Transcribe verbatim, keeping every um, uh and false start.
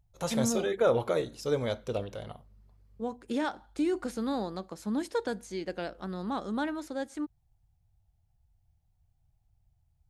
確かにそれでも、が若い人でもやってたみたいな。わ、いや、っていうか、その、なんかその人たち、だから、あの、まあ、生まれも育ちも